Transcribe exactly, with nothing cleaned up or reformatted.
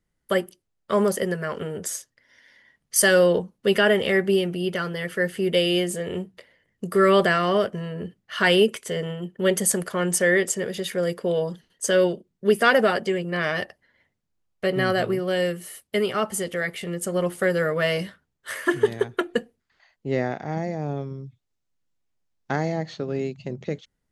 like almost in the mountains. So we got an Airbnb down there for a few days and grilled out and hiked and went to some concerts, and it was just really cool. So we thought about doing that, but now that we Mm-hmm. live in the opposite direction, it's a little further away. Yeah. Yeah, I um I actually can picture